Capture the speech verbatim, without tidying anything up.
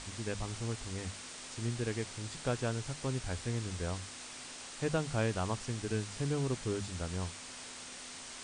이내 방송을 통해 주민들에게 공지까지 하는 사건이 발생했는데요. 해당 가해 남학생들은 세 명으로 보여진다며